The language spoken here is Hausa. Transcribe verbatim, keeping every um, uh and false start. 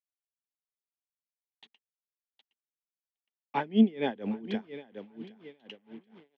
Aminu yana da mota.